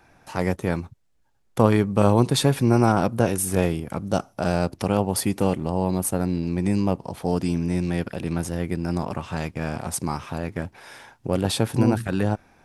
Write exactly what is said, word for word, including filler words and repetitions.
حاجات ياما. طيب هو انت شايف ان انا ابدا ازاي؟ ابدا آه، بطريقه بسيطه، اللي هو مثلا منين ما ابقى فاضي، منين ما يبقى لي مزاج ان انا اقرا حاجه، اسمع حاجه، ولا شايف ان انا مم. اخليها